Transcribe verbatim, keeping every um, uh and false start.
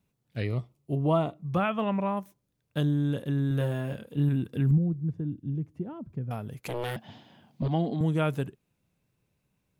أيوة. وبعض الأمراض المود مثل الاكتئاب كذلك، مو مو قادر